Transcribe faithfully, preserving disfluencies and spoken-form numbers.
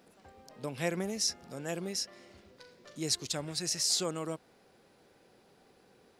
don Gérmenes, don Hermes, y escuchamos ese sonoro